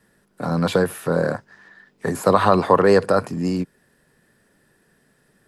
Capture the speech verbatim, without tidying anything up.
انا شايف آه، يعني الصراحة الحرية بتاعتي دي